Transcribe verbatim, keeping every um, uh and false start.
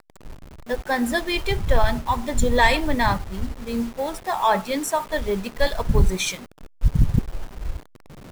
The conservative turn of the July monarchy reinforced the audience of the radical opposition.